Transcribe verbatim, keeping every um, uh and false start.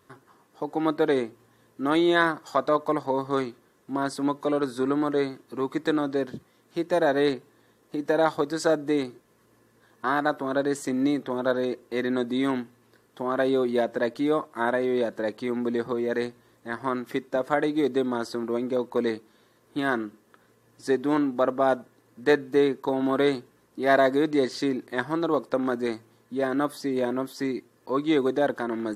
हुकुमतरे नईया हतकल हो होई मासूमकलर जुलुमरे रुकिते नदेर हितारा रे हितारा हजसाद दे आरा तुम्हारा रे सिन्नी तुम्हारा रे एरे नदियुम तुम्हारा यो यात्रा कियो आरा यो यात्रा कियुम बोले हो यारे এখন ফিত্তা ফাড়ি গিয়ে দে মাসুম রোহিঙ্গা কলে হিয়ান জেদুন বরবাদ দে দে কোমরে ইয়ার আগে দিয়েছিল এখনের ওয়াক্ত মাঝে ইয়া নফসি ইয়া নফসি ওগিয়ে গোদার কানম